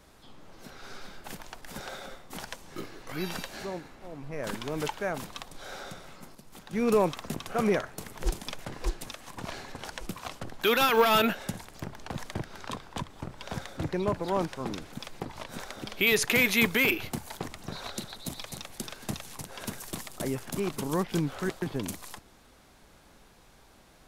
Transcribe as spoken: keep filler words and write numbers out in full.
You don't come here, you understand? You don't come here. Do not run. You cannot run from me. He is K G B. I escaped Russian prison.